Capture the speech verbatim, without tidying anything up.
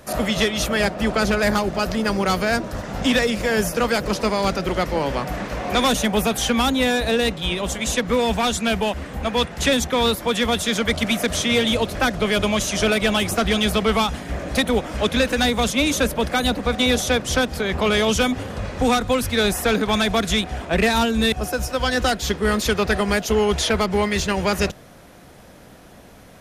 Widzieliśmy, jak piłkarze Lecha upadli na murawę. Ile ich zdrowia kosztowała ta druga połowa? No właśnie, bo zatrzymanie Legii oczywiście było ważne, bo, no bo ciężko spodziewać się, żeby kibice przyjęli od tak do wiadomości, że Legia na ich stadionie zdobywa tytuł. O tyle te najważniejsze spotkania to pewnie jeszcze przed Kolejorzem. Puchar Polski to jest cel chyba najbardziej realny. No zdecydowanie tak, szykując się do tego meczu trzeba było mieć na uwadze